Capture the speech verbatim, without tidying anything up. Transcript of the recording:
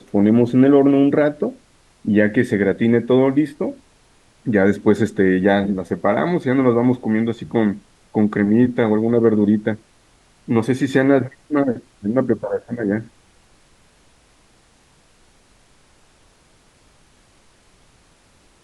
ponemos en el horno un rato, ya que se gratine todo listo, ya después este, ya las separamos, ya no las vamos comiendo así con, con cremita o alguna verdurita. No sé si sean la misma, misma preparación allá.